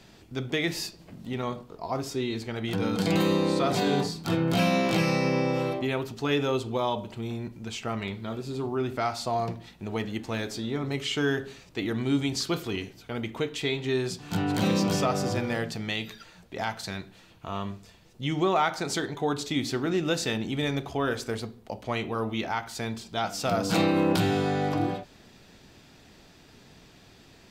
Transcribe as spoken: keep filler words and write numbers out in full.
The biggest, you know, obviously is going to be those susses, being able to play those well between the strumming. Now this is a really fast song in the way that you play it, so you want to make sure that you're moving swiftly. It's going to be quick changes, there's going to be some susses in there to make the accent. Um, you will accent certain chords too, so really listen. Even in the chorus, there's a, a point where we accent that sus.